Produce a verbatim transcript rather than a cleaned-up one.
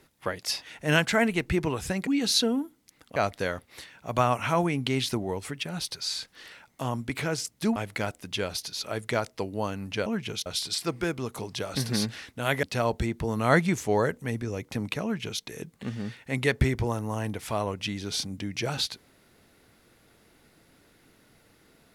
Right. And I'm trying to get people to think, we assume out there about how we engage the world for justice. Um, because do I've got the justice. I've got the one justice, the biblical justice. Mm-hmm. Now I got to tell people and argue for it, maybe like Tim Keller just did, mm-hmm. and get people in line to follow Jesus and do justice.